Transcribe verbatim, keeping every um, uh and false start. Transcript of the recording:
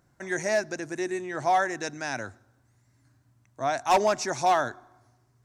on your head, but if it is in your heart, it doesn't matter. Right? I want your heart.